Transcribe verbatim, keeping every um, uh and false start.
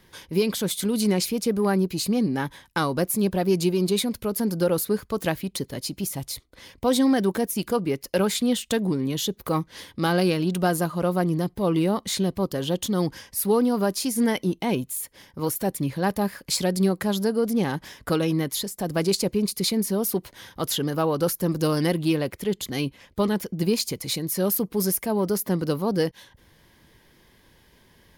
Większość ludzi na świecie była niepiśmienna, a obecnie prawie dziewięćdziesiąt procent dorosłych potrafi czytać i pisać. Poziom edukacji kobiet rośnie szczególnie szybko. Maleje liczba zachorowań na polio, ślepotę rzeczną, słoniowaciznę i AIDS. W ostatnich latach średnio każdego dnia kolejne trzysta dwadzieścia pięć tysięcy osób otrzymywało dostęp do energii elektrycznej, ponad dwieście tysięcy osób uzyskało dostęp do wody,